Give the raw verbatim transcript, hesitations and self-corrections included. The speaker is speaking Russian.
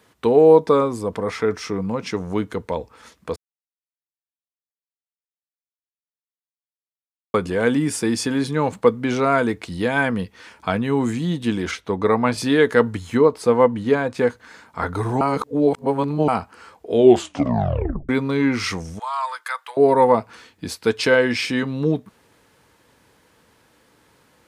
То-то за прошедшую ночь выкопал. Алиса и Селезнев подбежали к яме. Они увидели, что Громозека бьется в объятиях огромного острые жвалы которого, источающие мут,